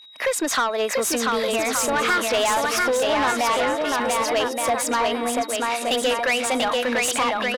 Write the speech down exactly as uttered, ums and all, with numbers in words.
Christmas holidays will soon be here, so a half day out of school will not matter. Missus Wade said smilingly, and gave Grace a note from Miss Patton.